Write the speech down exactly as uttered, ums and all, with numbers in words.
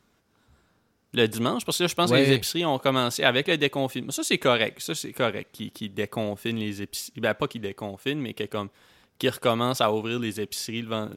Le dimanche, parce que là, je pense ouais. que les épiceries ont commencé avec le déconfinement. Ça, c'est correct. Ça, c'est correct qu'ils qui déconfinent les épiceries. Ben, pas qu'ils déconfinent, mais que comme qu'ils recommencent à ouvrir les épiceries le,